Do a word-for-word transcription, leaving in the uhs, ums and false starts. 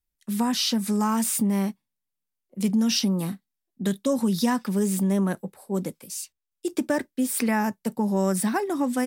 ваше власне відношення до того, як ви з ними обходитесь. І тепер після такого загального